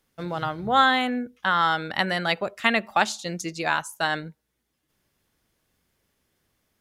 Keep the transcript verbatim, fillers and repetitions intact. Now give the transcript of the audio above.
one-on-one? Um, and then like what kind of questions did you ask them?